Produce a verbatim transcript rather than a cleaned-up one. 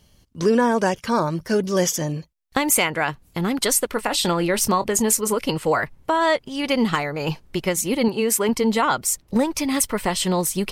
Blue Nile dot com, code LISTEN. I'm Sandra, and I'm just the professional your small business was looking for. But you didn't hire me because you didn't use LinkedIn Jobs. LinkedIn has professionals you